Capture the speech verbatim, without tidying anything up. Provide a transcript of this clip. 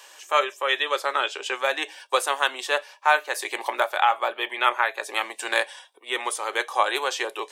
فایده واسه نداشته باشه، ولی واسه همیشه هر کسی که میخوام دفعه اول ببینم، هر کسی میگم میتونه یه مصاحبه کاری باشه یا